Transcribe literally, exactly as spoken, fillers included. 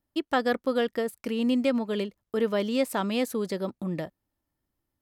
ഈ പകർപ്പുകൾക്ക് സ്ക്രീനിന്റെ മുകളിൽ ഒരു വലിയ സമയ സൂചകം ഉണ്ട്.